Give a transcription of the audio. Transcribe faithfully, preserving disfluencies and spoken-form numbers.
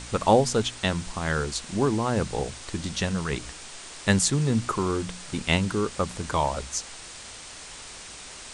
but all such empires were liable to degenerate, and soon incurred the anger of the gods.